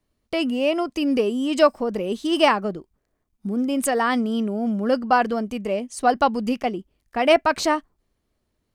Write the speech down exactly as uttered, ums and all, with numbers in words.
ಹೊಟ್ಟೆಗ್ ಏನೂ ತಿನ್ದೇ ಈಜೋಕ್ ಹೋದ್ರೆ ಹೀಗೇ ಆಗೋದು. ಮುಂದಿನ್ಸಲ ನೀನು ಮುಳುಗ್ಬಾರ್ದು ಅಂತಿದ್ರೆ ಸ್ವಲ್ಪ ಬುದ್ಧಿ ಕಲಿ, ಕಡೇ ಪಕ್ಷ